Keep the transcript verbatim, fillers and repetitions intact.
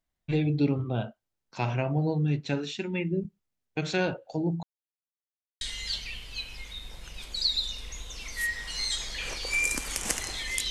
Böyle bir durumda kahraman olmaya çalışır mıydın? Yoksa kolluk